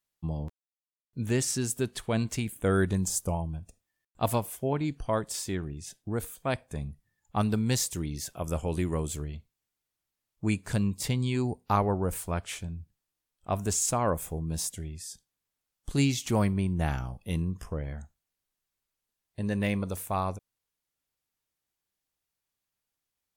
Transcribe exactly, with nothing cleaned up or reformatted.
mode. This is the twenty-third installment of a forty-part series reflecting on the mysteries of the Holy Rosary. We continue our reflection of the sorrowful mysteries. Please join me now in prayer. In the name of the Father,